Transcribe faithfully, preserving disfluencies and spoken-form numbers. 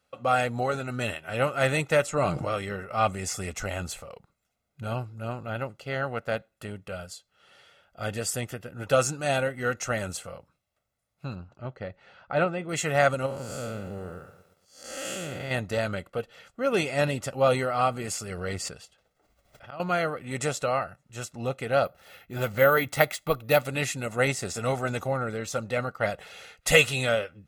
by more than a minute. I don't. I think that's wrong. Well, you're obviously a transphobe. No, no, I don't care what that dude does. I just think that it doesn't matter. You're a transphobe. Hmm. Okay. I don't think we should have an uh, pandemic, but really any time. Well, you're obviously a racist. How am I? A, you just are. Just look it up. The very textbook definition of racist. And over in the corner, there's some Democrat taking a